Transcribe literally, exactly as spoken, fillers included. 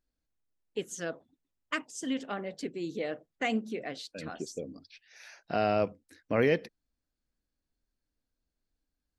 It's an absolute honor to be here. Thank you, Ashutosh. Thank you so much. Uh, Mariette?